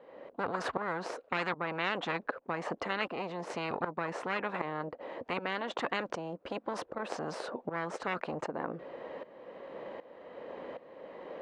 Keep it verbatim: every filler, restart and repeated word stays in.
What was worse, either by magic, by satanic agency, or by sleight of hand, they managed to empty people's purses whilst talking to them.